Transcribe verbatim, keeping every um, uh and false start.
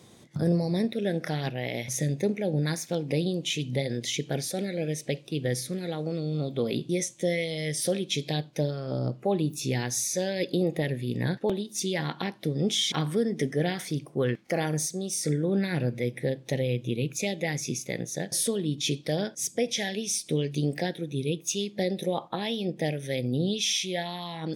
În momentul în care se întâmplă un astfel de incident și persoanele respective sună la unu unu doi, este solicitată poliția să intervină. Poliția atunci, având graficul transmis lunar de către Direcția de Asistență, solicită specialistul din cadrul direcției pentru a interveni și a